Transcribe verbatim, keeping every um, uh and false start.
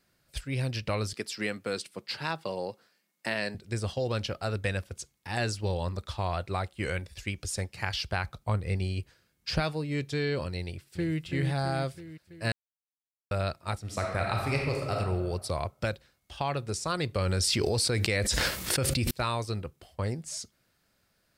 three hundred dollars gets reimbursed for travel, and there's a whole bunch of other benefits as well on the card, like you earn three percent cash back on any travel you do, on any food, food you have, food, food, food. and uh, items like that. I forget what the other rewards are, but part of the signing bonus, you also get fifty thousand points.